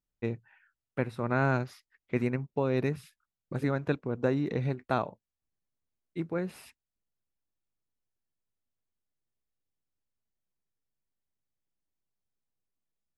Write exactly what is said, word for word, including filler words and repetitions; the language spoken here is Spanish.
personas que tienen poderes. Básicamente el poder de ahí es el Tao. Y pues,